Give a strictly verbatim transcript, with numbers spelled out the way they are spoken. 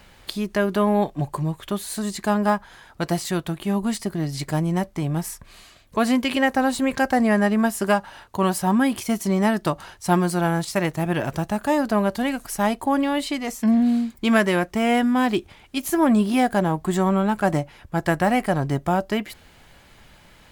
効いたうどんを黙々とする時間が私を解きほぐしてくれる時間になっています。個人的な楽しみ方にはなりますが、この寒い季節になると寒空の下で食べる温かいうどんがとにかく最高に美味しいです。今では庭園もあり、いつも賑やかな屋上の中でまた誰かのデパートエピ